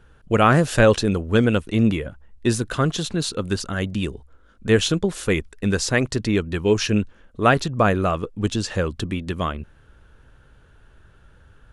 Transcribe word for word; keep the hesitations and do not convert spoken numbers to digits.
What I have felt in the women of India is the consciousness of this ideal, their simple faith in the sanctity of devotion lighted by love which is held to be divine.